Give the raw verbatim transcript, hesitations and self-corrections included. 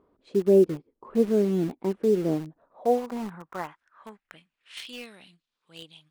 She waited, quivering in every limb, holding her breath, hoping, fearing, waiting.